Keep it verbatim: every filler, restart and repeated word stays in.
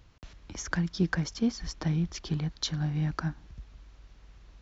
из скольки костей состоит скелет человека